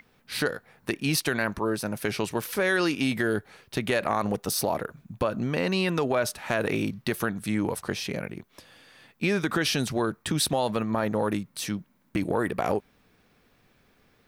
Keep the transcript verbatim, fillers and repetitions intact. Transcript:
Sure, the Eastern emperors and officials were fairly eager to get on with the slaughter, but many in the West had a different view of Christianity. Either the Christians were too small of a minority to be worried about,